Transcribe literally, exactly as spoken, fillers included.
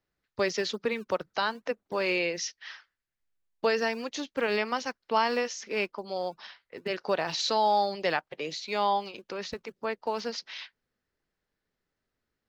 Pues es súper importante, pues pues hay muchos problemas actuales eh, como del corazón, de la presión y todo este tipo de cosas